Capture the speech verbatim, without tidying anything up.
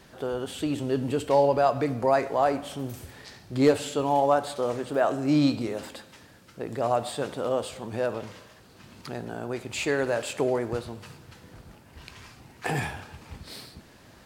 The season isn't just all about big bright lights and gifts and all that stuff. It's about the gift that God sent to us from heaven. And uh, we can share that story with them.